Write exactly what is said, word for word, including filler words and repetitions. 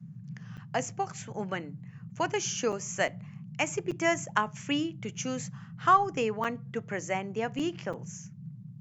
A spokeswoman for the show said exhibitors are free to choose how they want to present their vehicles.